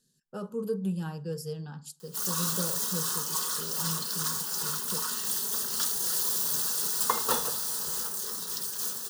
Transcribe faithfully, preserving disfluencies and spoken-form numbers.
Burada dünyayı gözlerini açtı. İşte burada keşfedildi, anlatılmıştı. Çok